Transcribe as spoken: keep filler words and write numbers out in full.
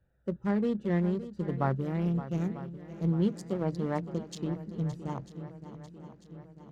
The party journeys to the barbarian camp and meets the resurrected chief himself.